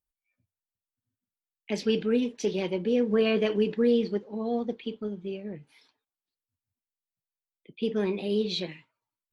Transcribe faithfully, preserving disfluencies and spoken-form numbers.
As we breathe together, be aware that we breathe with all the people of the earth. The people in Asia,